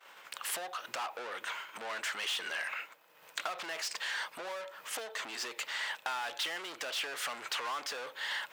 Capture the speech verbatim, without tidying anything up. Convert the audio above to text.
folk dot org. More information there. Up next, more folk music. Uh, Jeremy Dutcher from Toronto